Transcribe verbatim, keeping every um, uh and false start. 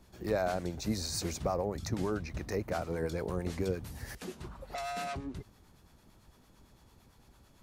Yeah, I mean, Jesus, there's about only two words you could take out of there that were any good. Um,